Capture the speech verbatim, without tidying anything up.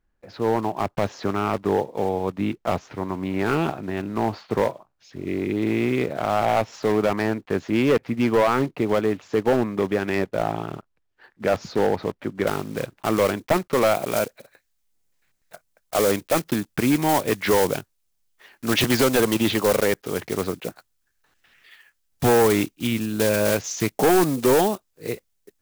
Sono appassionato oh, di astronomia, nel nostro sì, assolutamente sì, e ti dico anche qual è il secondo pianeta gassoso più grande. Allora, intanto, la, la- allora, intanto il primo è Giove, non c'è bisogno che mi dici corretto perché lo so già. Poi il eh, secondo è,